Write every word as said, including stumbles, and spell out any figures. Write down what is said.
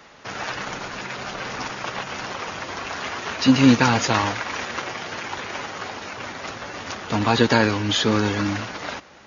今天一大早，董爸就带着我们所有的人